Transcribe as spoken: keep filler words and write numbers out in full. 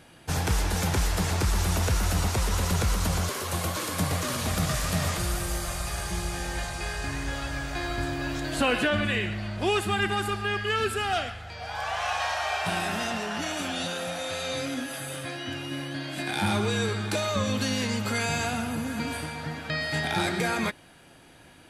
So Germany, who's ready for some new music? I wear a golden crown. I got my